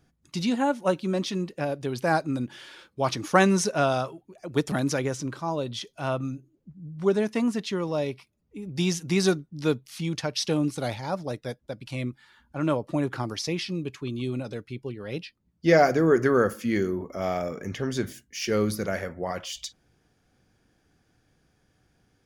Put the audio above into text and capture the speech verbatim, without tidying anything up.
Did you have, like you mentioned, uh, there was that, and then watching Friends, uh, with friends, I guess, in college. Um, were there things that you're like, these these are the few touchstones that I have, like that that became, I don't know, a point of conversation between you and other people your age? Yeah, there were there were a few. Uh, in terms of shows that I have watched